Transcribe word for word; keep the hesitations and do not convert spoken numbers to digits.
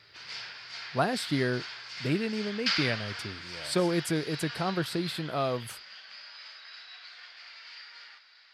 Last year, they didn't even make the N I T. Yeah. So it's a it's a conversation of